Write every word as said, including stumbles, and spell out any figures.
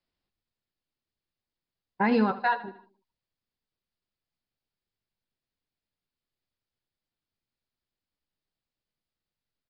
ايوه فعلا.